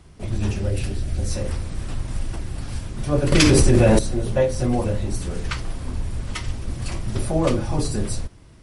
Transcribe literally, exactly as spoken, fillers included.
Exaggerations, let's say. It was the biggest event in Uzbekistan modern history. The forum hosted